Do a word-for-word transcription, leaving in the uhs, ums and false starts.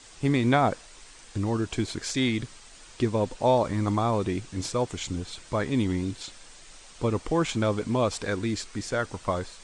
He may not, in order to succeed, give up all animality and selfishness by any means, but a portion of it must at least be sacrificed.